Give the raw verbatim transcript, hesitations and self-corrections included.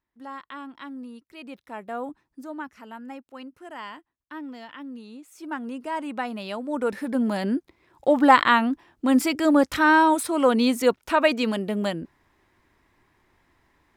जेब्ला आं आंनि क्रेडिट कार्डआव जमा खालामनाय पइन्टफोरा आंनो आंनि सिमांनि गारि बायनायाव मदद होदोंमोन, अब्ला आं मोनसे गोमोथाव सल'नि जोबथा बायदि मोनदोंमोन।